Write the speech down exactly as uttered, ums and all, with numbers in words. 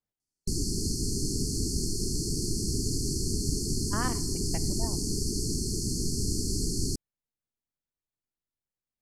Ah, espectacular.